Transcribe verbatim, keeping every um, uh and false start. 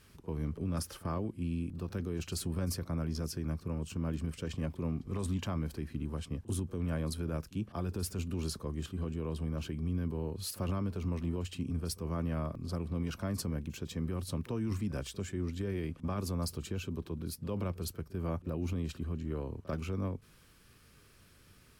powiem, u nas trwał i do tego jeszcze subwencja kanalizacyjna, którą otrzymaliśmy wcześniej, a którą rozliczamy w tej chwili właśnie, uzupełniając wydatki, ale to jest też duży skok, jeśli chodzi o rozwój naszej gminy, bo stwarzamy też możliwości inwestowania zarówno mieszkańcom, jak i przedsiębiorcom. To już widać, to się już dzieje i bardzo nas to cieszy, bo to jest dobra perspektywa dla Łużnej, jeśli chodzi o także no